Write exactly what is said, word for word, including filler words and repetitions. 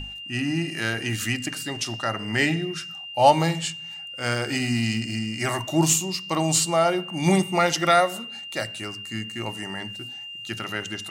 e uh, evita que se tenham que deslocar meios, homens uh, e, e, e recursos para um cenário muito mais grave, que é aquele que, que obviamente, que através deste